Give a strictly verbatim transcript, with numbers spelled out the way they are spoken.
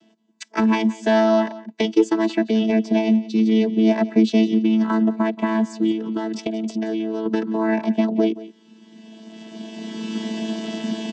Alright, so thank you so much for being here today, Gigi. We appreciate you being on the podcast. We loved getting to know you a little bit more. I can't wait